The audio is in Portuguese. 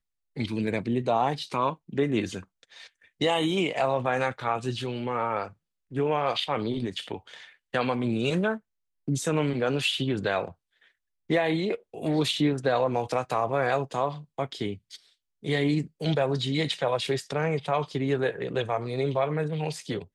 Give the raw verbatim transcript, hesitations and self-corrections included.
Invulnerabilidade e tal, beleza. E aí ela vai na casa de uma de uma família, tipo, que é uma menina e, se eu não me engano, os tios dela. E aí os tios dela maltratavam ela e tal, ok. E aí um belo dia, tipo, ela achou estranho e tal, queria le- levar a menina embora, mas não conseguiu.